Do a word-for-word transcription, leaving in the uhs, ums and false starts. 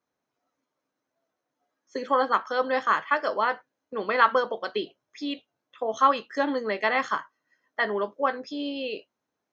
ซื้อโทรศัพท์เพิ่มด้วยค่ะถ้าเกิดว่าหนูไม่รับเบอร์ปกติพี่โทรเข้าอีกเครื่องนึงเลยก็ได้ค่ะแต่หนูรบกวนพี่